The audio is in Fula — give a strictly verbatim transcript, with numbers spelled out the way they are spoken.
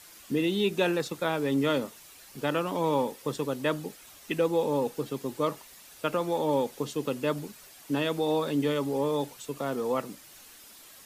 miɗo yi galle sukaɓe njoyo gaɗano o ko suka debbo ɗiɗoɓo o ko suka gorko tatoɓo o ko suka debbo nayoɓo o e njoyoɓo o ko sukaɓe worɓe